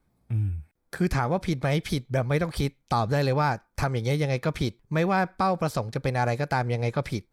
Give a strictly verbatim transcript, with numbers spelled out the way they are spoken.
อืมคือถามว่าผิดไหมผิดแบบไม่ต้องคิดตอบได้เลยว่าทำอย่างเงี้ยยังไงก็ผิดไม่ว่าเป้าประสงค์จะเป็นอะไรก็ตามยังไงก็ผิด